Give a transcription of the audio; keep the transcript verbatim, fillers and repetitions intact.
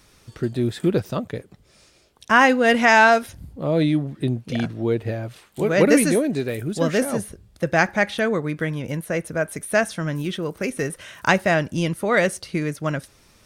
produce. Who'd have thunk it? I would have. Oh, you indeed yeah. would have. What, what are we is, doing today? Who's well, our show? Well, this is the Backpack Show, where we bring you insights about success from unusual places. I found Ian Forrest, who is one of